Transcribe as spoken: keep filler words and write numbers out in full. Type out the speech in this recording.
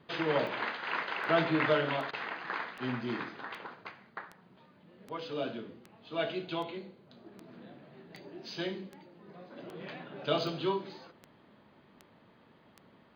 Sure. Thank you very much indeed. What shall I do? Shall I keep talking? Sing? Tell some jokes?